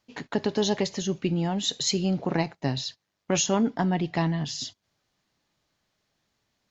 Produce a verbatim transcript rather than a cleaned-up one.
No dic que totes aquestes opinions siguin correctes, però són americanes.